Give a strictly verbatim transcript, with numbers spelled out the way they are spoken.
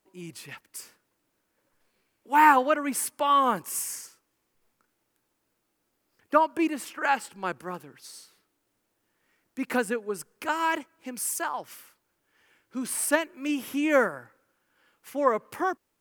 Egypt. Wow, what a response. Don't be distressed, my brothers, because it was God himself who sent me here for a purpose